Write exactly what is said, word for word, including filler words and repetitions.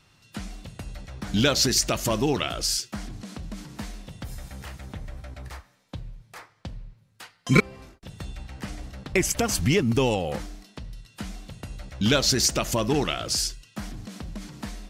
Las estafadoras. Estás viendo Las estafadoras.